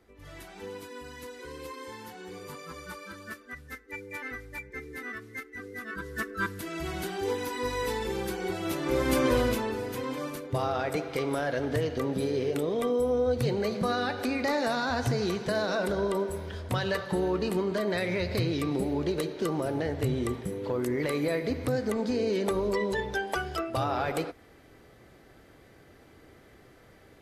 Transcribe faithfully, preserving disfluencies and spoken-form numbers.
வாடிக்கை மறந்ததும் ஏனோ என்னை வாட்டிட ஆசை தானோ மலர் கோடி முந்தன் அழகை மூடி வைத்து மனதை கொள்ளையடிப்பதும் ஏனோ வாடி